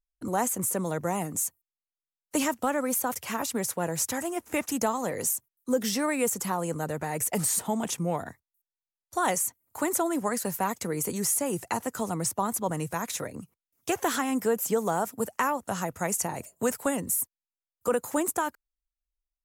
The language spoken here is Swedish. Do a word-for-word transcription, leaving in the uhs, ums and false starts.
less than similar brands. They have buttery soft cashmere sweaters starting at fifty dollars, luxurious Italian leather bags, and so much more. Plus, Quince only works with factories that use safe, ethical, and responsible manufacturing. Get the high-end goods you'll love without the high price tag with Quince. Go to quince dot com.